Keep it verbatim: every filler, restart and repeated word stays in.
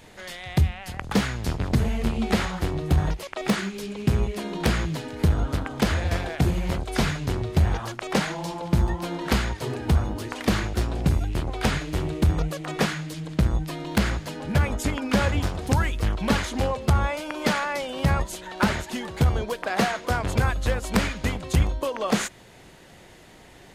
nineteen ninety-three, much more bounce. Ice Cube coming with the half ounce, not just knee deep, Jeep full of